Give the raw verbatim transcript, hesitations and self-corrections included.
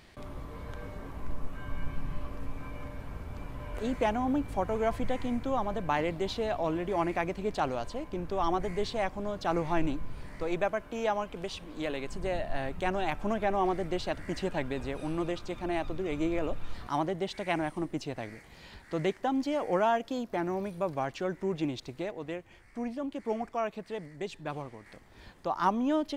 এই প্যানোরামিক ফটোগ্রাফিটা কিন্তু আমাদের বাইরের দেশে অলরেডি অনেক আগে থেকে চালু আছে, কিন্তু আমাদের দেশে এখনও চালু হয়নি। তো এই ব্যাপারটি আমার বেশ ইয়ে লেগেছে যে কেন এখনও কেন আমাদের দেশ এত পিছিয়ে থাকবে, যে অন্য দেশ যেখানে এত দূর এগিয়ে গেল আমাদের দেশটা কেন এখনও পিছিয়ে থাকবে। তো দেখতাম যে ওরা আর কি এই প্যানোরামিক বা ভার্চুয়াল ট্যুর জিনিসটিকে ওদের ট্যুরিজমকে প্রমোট করার ক্ষেত্রে বেশ ব্যবহার করতো। তো আমিও